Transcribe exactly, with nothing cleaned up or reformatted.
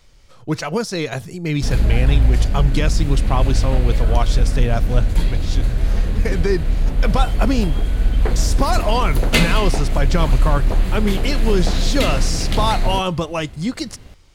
which I want to say, I think maybe he said Manning, which I'm guessing was probably someone with the Washington State Athletic Commission. And then, but I mean, spot on analysis by John McCarthy. I mean, it was just spot on, but like you could